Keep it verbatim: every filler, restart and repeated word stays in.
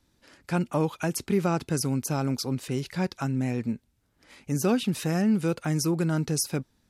kann auch als Privatperson Zahlungsunfähigkeit anmelden. In solchen Fällen wird ein sogenanntes